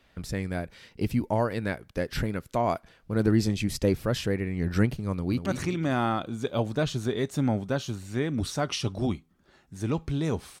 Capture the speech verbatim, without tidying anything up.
I'm saying that if you are in that, that train of thought, one of the reasons you stay frustrated and you're drinking on the weekend. מתחיל מהעובדה שזה עצם העובדה שזה מושג שגוי. זה לא פלייאוף.